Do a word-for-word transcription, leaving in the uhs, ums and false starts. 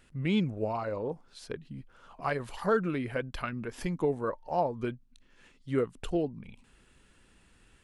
"Meanwhile," said he, "I have hardly had time to think over all that you have told me."